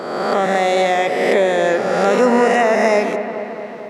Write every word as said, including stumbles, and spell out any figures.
amelyek nagyon modernek,